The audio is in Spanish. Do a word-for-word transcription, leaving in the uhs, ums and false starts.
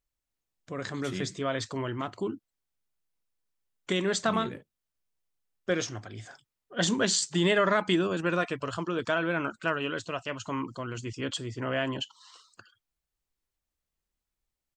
Por ejemplo, en Sí, festivales como el Mad Cool, que no está ni mal, idea. pero es una paliza. Es, es dinero rápido, es verdad que, por ejemplo, de cara al verano, claro, yo esto lo hacíamos con, con los dieciocho, diecinueve años,